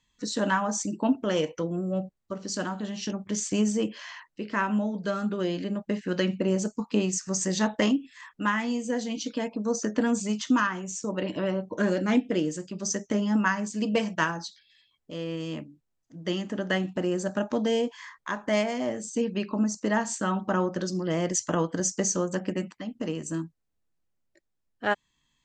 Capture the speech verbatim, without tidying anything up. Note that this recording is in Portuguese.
profissional, assim, completo, um profissional que a gente não precise ficar moldando ele no perfil da empresa, porque isso você já tem, mas a gente quer que você transite mais sobre, eh, eh, na empresa, que você tenha mais liberdade, eh, dentro da empresa para poder até servir como inspiração para outras mulheres, para outras pessoas aqui dentro da empresa.